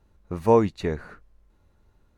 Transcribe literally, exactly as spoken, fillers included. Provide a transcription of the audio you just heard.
Wojciech